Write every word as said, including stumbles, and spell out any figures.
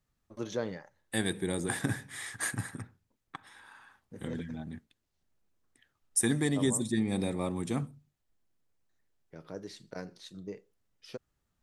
Kaldıracaksın yani. Evet, biraz da öyle yani. Senin beni Tamam. gezdireceğin yerler var mı hocam? Ya kardeşim ben şimdi